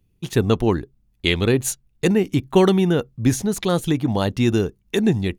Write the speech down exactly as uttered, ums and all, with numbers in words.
ചെന്നപ്പോൾ എമിറേറ്റ്സ് എന്നെ ഇക്കോണമീന്ന് ബിസിനസ് ക്ലാസിലേക്ക് മാറ്റിയത് എന്നെ ഞെട്ടിച്ചു.